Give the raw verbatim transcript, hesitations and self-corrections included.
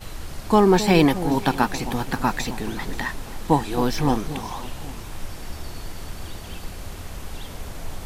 kolmas heinäkuuta kaksituhattakaksikymmentä. Pohjois-Lontoo.